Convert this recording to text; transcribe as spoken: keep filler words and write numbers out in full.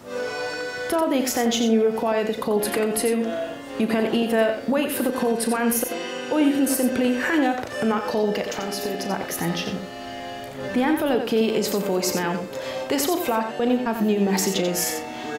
Dial the extension you require the call to go to. You can either wait for the call to answer, or you can simply hang up and that call will get transferred to that extension. The envelope key is for voicemail. This will flash when you have new messages.